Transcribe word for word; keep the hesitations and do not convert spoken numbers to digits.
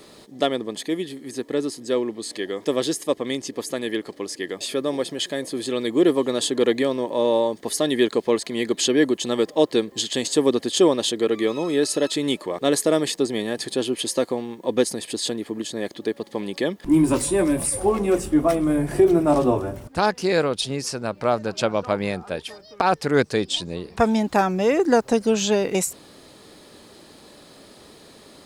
Damian Bączkiewicz, wiceprezes oddziału lubuskiego Towarzystwa Pamięci Powstania Wielkopolskiego. Świadomość mieszkańców Zielonej Góry, w ogóle naszego regionu o powstaniu wielkopolskim i jego przebiegu, czy nawet o tym, że częściowo dotyczyło naszego regionu, jest raczej nikła. No ale staramy się to zmieniać, chociażby przez taką obecność w przestrzeni publicznej, jak tutaj pod pomnikiem. Nim zaczniemy, wspólnie odśpiewajmy hymn narodowy. Takie rocznice naprawdę trzeba pamiętać. Patriotycznej. Pamiętamy, dlatego że jest